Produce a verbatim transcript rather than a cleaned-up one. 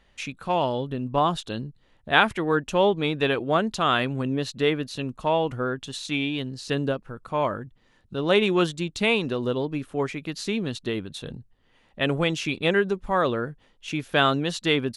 she called in Boston, afterward told me that at one time when Miss Davidson called her to see and send up her card, the lady was detained a little before she could see Miss Davidson, and when she entered the parlor, she found Miss Davidson